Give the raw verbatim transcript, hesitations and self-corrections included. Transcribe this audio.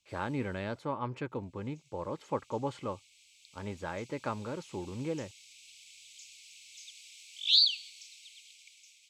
ह्या निर्णयाचो आमच्या कंपनीक बरोच फटको बसलो आनी जायते कामगार सोडून गेले.